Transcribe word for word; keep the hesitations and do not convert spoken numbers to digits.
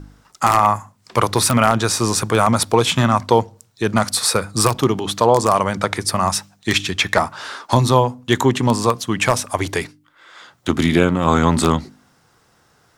A proto jsem rád, že se zase podíváme společně na to, jednak co se za tu dobu stalo, a zároveň taky, co nás ještě čeká. Honzo, děkuji ti moc za svůj čas a vítej. Dobrý den, ahoj Honzo.